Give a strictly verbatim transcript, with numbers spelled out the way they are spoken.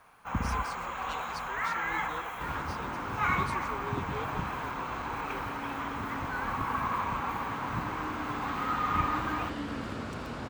Sixers are pitching defensively good. The Pacers are really good.